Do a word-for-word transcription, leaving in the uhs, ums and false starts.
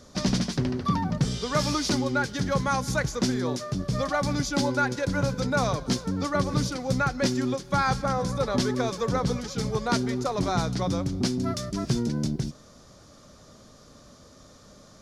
The revolution will not give your mouth sex appeal. The revolution will not get rid of the nubs. The revolution will not make you look five pounds thinner, because the revolution will not be televised, brother.